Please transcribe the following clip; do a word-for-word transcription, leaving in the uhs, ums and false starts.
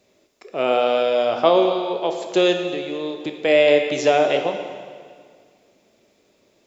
Uh, how often do you prepare pizza at home?